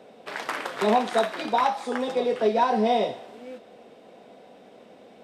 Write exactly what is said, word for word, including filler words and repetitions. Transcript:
जब हम सबकी बात सुनने के लिए तैयार हैं